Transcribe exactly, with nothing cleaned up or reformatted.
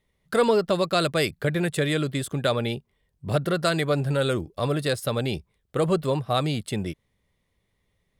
అక్రమ తవ్వకాలపై కఠిన చర్యలు తీసుకుంటామని, భద్రతా నిబంధనలు అమలు చేస్తామని ప్రభుత్వం హామీ ఇచ్చింది.